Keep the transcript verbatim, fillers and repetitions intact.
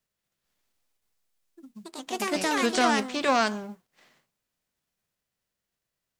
교정이 교정이 필요한 필요한